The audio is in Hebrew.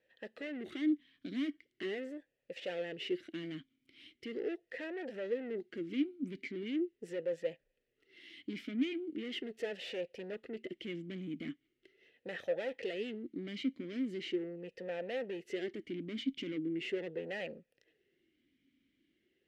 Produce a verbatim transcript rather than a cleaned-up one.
הכל מוכן, רק אז אפשר להמשיך הלאה. תראו כמה דברים מורכבים ותלויים זה בזה. לפעמים יש מצב שתינוק מתעכב בלידה. מאחורי הקלעים, מה שקורה זה שהוא מתמהמה ביצירת התלבושת שלו במישור הביניים.